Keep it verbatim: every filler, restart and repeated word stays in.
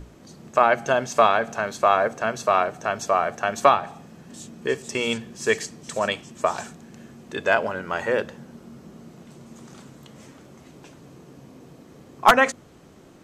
five times five times five times five times five times five. fifteen, six, twenty-five. Did that one in my head. Our next